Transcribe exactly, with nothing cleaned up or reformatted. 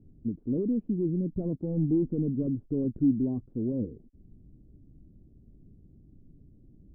Minutes later, she was in a telephone booth in a drugstore two blocks away.